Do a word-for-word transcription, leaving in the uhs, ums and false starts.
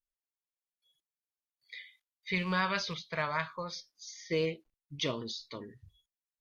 Firmaba sus trabajos C. Johnston.